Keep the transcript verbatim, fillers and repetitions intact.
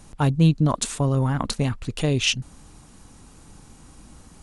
I need not follow out the application.